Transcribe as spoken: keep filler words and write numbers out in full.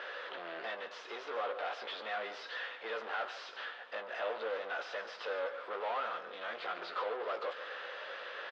Mm. And it's is the rite of passage because now he's he doesn't have an elder in that sense to rely on. You know, he can't just call like God.